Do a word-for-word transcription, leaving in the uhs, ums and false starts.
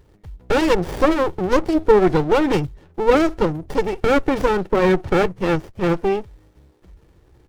I am so looking forward to learning. Welcome to the Authors on Fire podcast, Kathy.